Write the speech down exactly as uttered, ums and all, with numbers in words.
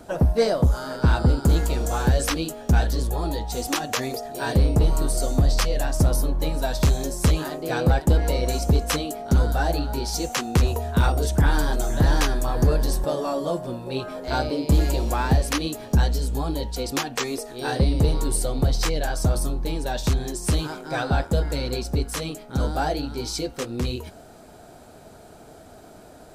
I feel. I've been thinking, why it's me? I just wanna chase my dreams. I done been through so much shit, I saw some things I shouldn't seen. Got locked up at age fifteen, nobody did shit for me. I was crying, I'm dying, my world just fell all over me. I've been thinking, why it's me? I just wanna chase my dreams. I done been through so much shit, I saw some things I shouldn't seen. Got locked up at age fifteen, nobody did shit for me.